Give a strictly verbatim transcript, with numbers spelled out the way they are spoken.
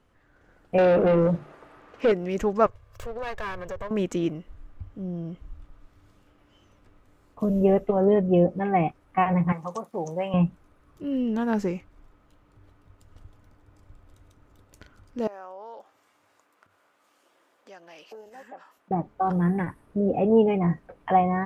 เออเออเห็นมีทุกแบบทุกรายการมันจะต้องมีจีนอืมคนเยอะตัวเลือกเยอะนั่นแหละการแข่งขันเขาก็สูงด้วยไงอืมนั่นน่ะสิแล้วยังไงเออนอกจากแบบตอนนั้นอ่ะมีไอ้นี่ด้วยนะอะไรนะ